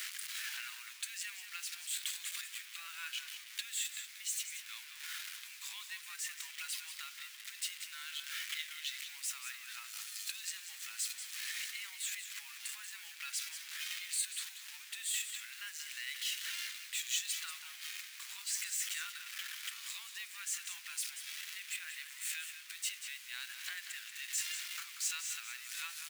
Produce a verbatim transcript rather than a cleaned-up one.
Alors le deuxième emplacement se trouve près du barrage au-dessus de Misty Meadow. Donc rendez-vous à cet emplacement, tapez une petite nage et logiquement ça validera un deuxième emplacement. Et ensuite pour le troisième emplacement, il se trouve au-dessus de Lazy Lake, donc juste avant une grosse cascade. Rendez-vous à cet emplacement et puis allez vous faire une petite baignade interdite, comme ça ça validera